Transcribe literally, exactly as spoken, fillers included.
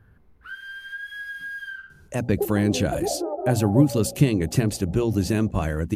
Epic franchise. As a ruthless king attempts to build his empire at the